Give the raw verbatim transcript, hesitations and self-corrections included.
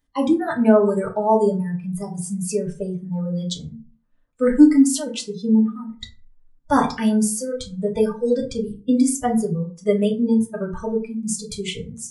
I do not know whether all the Americans have a sincere faith in their religion, for who can search the human heart? But I am certain that they hold it to be indispensable to the maintenance of republican institutions.